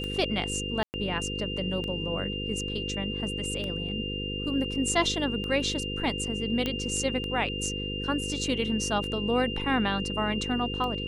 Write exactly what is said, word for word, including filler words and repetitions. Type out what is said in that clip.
Fitness, let be asked of the noble lord, his patron, has this alien, whom the concession of a gracious prince has admitted to civic rights, constituted himself the lord paramount of our internal polity.